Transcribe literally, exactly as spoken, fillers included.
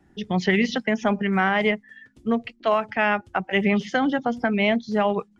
com serviço de atenção primária, no que toca à prevenção de afastamentos e ao